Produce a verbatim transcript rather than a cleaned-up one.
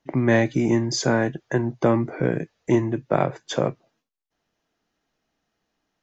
Maggie inside and dump her in the bathtub.